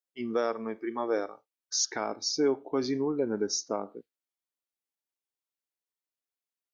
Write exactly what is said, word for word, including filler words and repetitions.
inverno e primavera, scarse o quasi nulle nell'estate.